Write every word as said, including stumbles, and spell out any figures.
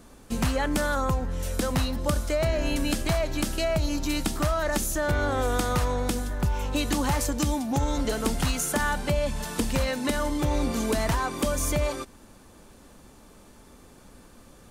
Queria não, não me importei, me dediquei de coração. E do resto do mundo eu não quis saber, porque meu mundo era você.